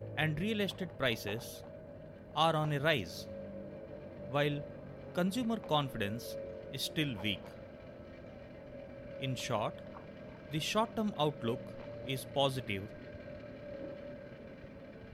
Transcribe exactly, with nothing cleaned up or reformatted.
and real estate prices are on a rise, while consumer confidence is still weak. In short, the short-term outlook is positive